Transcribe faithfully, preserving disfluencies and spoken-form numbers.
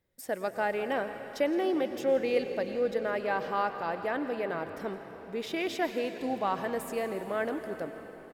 सर्वकारेण Chennai metro rail परियोजनायाः कार्यान्वयनार्थं विशेषहेतुवाहनस्य निर्माणं कृतम्।